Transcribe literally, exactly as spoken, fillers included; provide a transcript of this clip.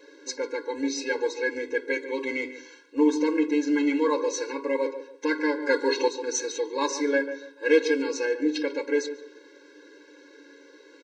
Ската комисија во следните пет години на уставните измени мора да се направат така како што сме се согласиле, рече на заедничката прес